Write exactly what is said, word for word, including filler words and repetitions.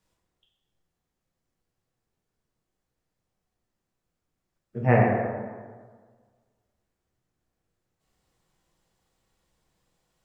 হ্যাঁ,